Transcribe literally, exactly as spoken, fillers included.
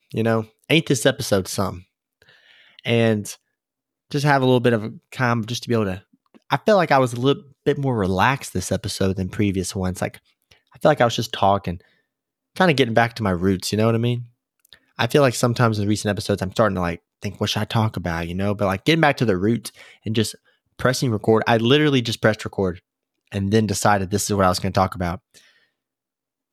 You know, ain't this episode some? And just have a little bit of time just to be able to, I felt like I was a little bit more relaxed this episode than previous ones. Like, I feel like I was just talking, kind of getting back to my roots. You know what I mean? I feel like sometimes in recent episodes, I'm starting to like think, what should I talk about? You know, but like getting back to the roots and just pressing record. I literally just pressed record and then decided this is what I was going to talk about.